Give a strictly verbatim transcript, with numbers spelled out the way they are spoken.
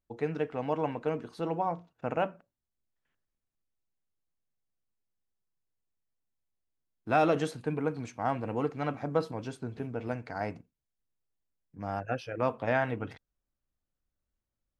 وكندريك لامار لما كانوا بيغسلوا بعض في الراب. لا لا، جاستن تيمبرلانك مش معاهم، ده انا بقولك ان انا بحب اسمع جاستن تيمبرلانك عادي. ما لهاش علاقة يعني بالخ...